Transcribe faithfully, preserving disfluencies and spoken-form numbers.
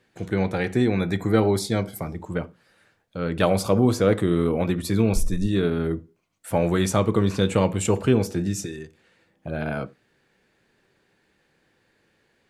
complémentarité. On a découvert aussi un peu, enfin découvert. Euh, Garance Rabot, c'est vrai que en début de saison, on s'était dit, enfin, euh, on voyait ça un peu comme une signature un peu surprise. On s'était dit, c'est, elle a